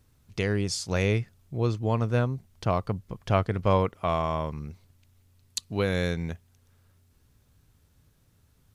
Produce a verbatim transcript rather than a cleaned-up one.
Darius Slay was one of them, talk talking about um, when